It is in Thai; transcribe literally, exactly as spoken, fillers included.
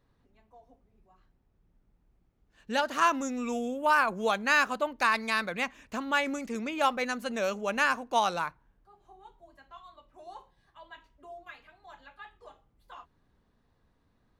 ยังโกหกอยู่อีกวะแล้วถ้ามึงรู้ว่าหัวหน้าเขาต้องการงานแบบนี้ทำไมมึงถึงไม่ยอมไปนำเสนอหัวหน้าเขาก่อนล่ะก็เพราะว่ากูจะต้องเอามาพิสูจเอามาดูใหม่ทั้งหมดแล้วก็ตรวจสอบ